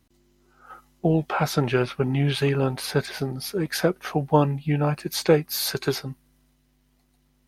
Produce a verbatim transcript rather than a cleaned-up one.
All passengers were New Zealand citizens except for one United States citizen.